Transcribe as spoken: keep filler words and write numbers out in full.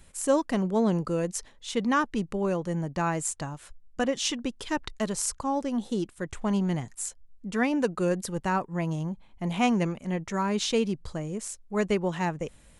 Silk and woolen goods should not be boiled in the dye stuff, but it should be kept at a scalding heat for twenty minutes. Drain the goods without wringing and hang them in a dry, shady place where they will have the